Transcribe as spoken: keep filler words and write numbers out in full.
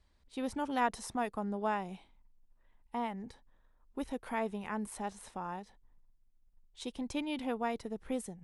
She was not allowed to smoke on the way, and, with her craving unsatisfied, she continued her way to the prison.